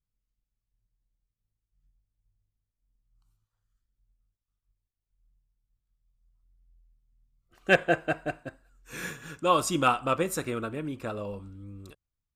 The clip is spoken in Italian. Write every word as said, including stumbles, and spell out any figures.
No, sì, ma, ma pensa che una mia amica lo,